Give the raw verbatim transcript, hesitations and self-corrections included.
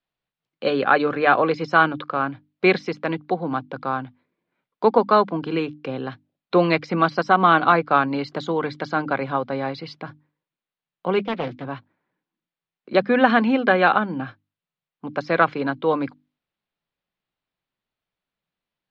Ei ajuria olisi saanutkaan, pirssistä nyt puhumattakaan. Koko kaupunki liikkeellä, tungeksimassa samaan aikaan niistä suurista sankarihautajaisista. Oli käveltävä. Ja kyllähän Hilda ja Anna, mutta Serafina tuomi